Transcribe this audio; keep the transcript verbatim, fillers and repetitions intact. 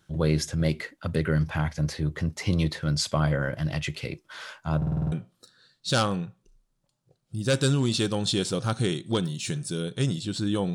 ways to make a bigger impact and to continue to inspire and educate. Uh, 像你在登录一些东西的时候，它可以问你选择，哎，你就是用